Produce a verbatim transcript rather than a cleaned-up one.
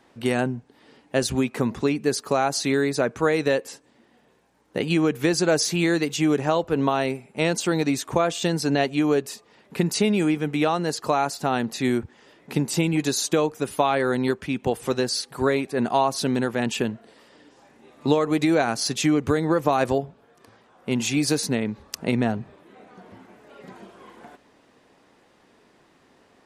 again as we complete this class series. I pray that that you would visit us here, that you would help in my answering of these questions, and that you would continue even beyond this class time to continue to stoke the fire in your people for this great and awesome intervention. Lord, we do ask that you would bring revival. In Jesus' name, amen.